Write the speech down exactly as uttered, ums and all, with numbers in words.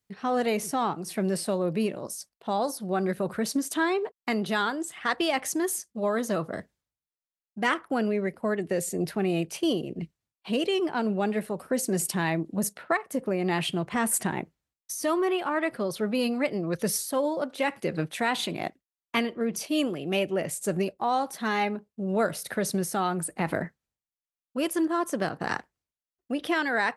holiday songs from the solo Beatles, Paul's Wonderful Christmas Time and John's Happy Xmas, War is Over. Back when we recorded this in twenty eighteen, hating on Wonderful Christmas Time was practically a national pastime. So many articles were being written with the sole objective of trashing it, and it routinely made lists of the all-time worst Christmas songs ever. We had some thoughts about that. We counteract